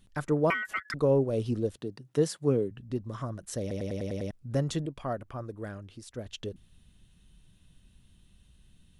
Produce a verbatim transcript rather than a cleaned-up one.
After one to go away he lifted, this word did Muhammad say, then to depart upon the ground he stretched it.